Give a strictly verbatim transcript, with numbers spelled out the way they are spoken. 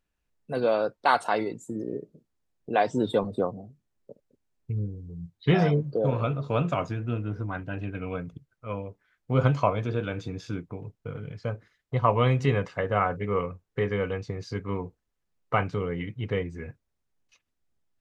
那个大裁员是来势汹汹。嗯，其实我很我很早其实真的是蛮担心这个问题。哦，我也很讨厌这些人情世故，对不对？像你好不容易进了台大，结果被这个人情世故绊住了一一辈子。